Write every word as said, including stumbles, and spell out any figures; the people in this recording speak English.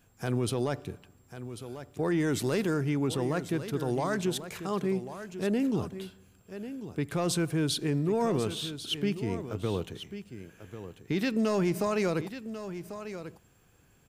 and was elected. And was elected. Four years later, he was elected to the largest county in England because of his enormous speaking ability. He didn't know he thought he ought to.